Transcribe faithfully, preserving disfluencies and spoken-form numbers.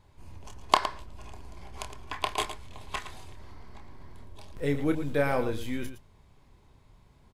A wooden dowel is used